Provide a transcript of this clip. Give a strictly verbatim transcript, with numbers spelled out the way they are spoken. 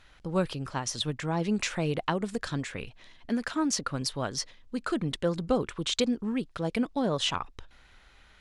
The working classes were driving trade out of the country, and the consequence was we couldn't build a boat which didn't reek like an oil shop.